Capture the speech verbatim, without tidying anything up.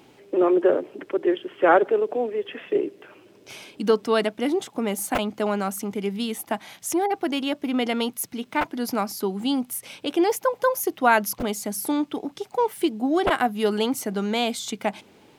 em nome da, do Poder Judiciário, pelo convite feito. E, doutora, para a gente começar, então, a nossa entrevista, a senhora poderia primeiramente explicar para os nossos ouvintes e que não estão tão situados com esse assunto o que configura a violência doméstica?